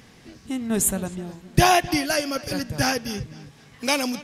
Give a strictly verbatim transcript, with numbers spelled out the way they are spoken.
Daddy, là il m'appelle Daddy.